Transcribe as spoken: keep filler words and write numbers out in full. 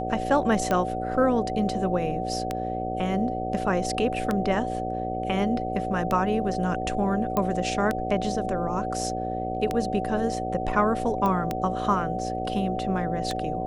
I felt myself hurled into the waves, and if I escaped from death, and if my body was not torn over the sharp edges of the rocks, it was because the powerful arm of Hans came to my rescue.